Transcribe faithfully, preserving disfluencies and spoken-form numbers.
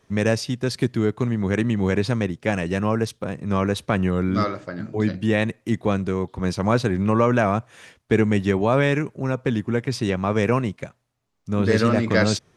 primeras citas que tuve con mi mujer, y mi mujer es americana, ella no habla, espa- no habla No español habla español, muy sí. bien, y cuando comenzamos a salir no lo hablaba, pero me llevó a ver una película que se llama Verónica. No sé si la Verónica, conoces.